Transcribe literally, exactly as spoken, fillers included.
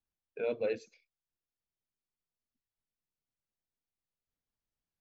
يلا اسأل.